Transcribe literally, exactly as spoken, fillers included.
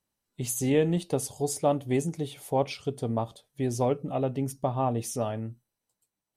Ich sehe nicht, dass Russland wesentliche Fortschritte macht, wir sollten allerdings beharrlich sein.